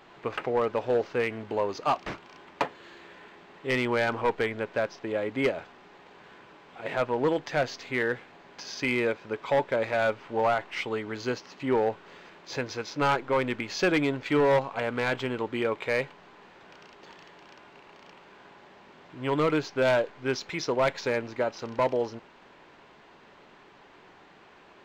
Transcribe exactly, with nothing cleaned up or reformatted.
before the whole thing blows up. Anyway, I'm hoping that that's the idea. I have a little test here to see if the caulk I have will actually resist fuel. Since it's not going to be sitting in fuel, I imagine it'll be okay. And you'll notice that this piece of Lexan's got some bubbles.